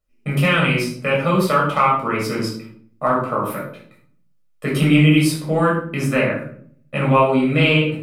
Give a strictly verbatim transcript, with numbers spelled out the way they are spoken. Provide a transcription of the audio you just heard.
and counties that host our top races are perfect. The community support is there, and while we may